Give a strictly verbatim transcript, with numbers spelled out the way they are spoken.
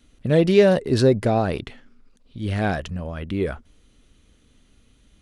An idea is a guide. He had no idea.